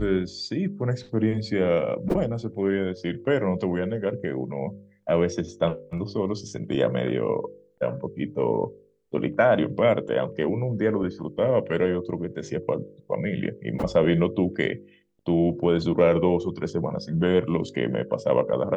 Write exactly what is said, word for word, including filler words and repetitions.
Pues sí, fue una experiencia buena, se podría decir, pero no te voy a negar que uno a veces estando solo se sentía medio, eh, un poquito solitario en parte, aunque uno un día lo disfrutaba, pero hay otro que te hacía falta tu familia, y más sabiendo tú que tú puedes durar dos o tres semanas sin verlos, que me pasaba cada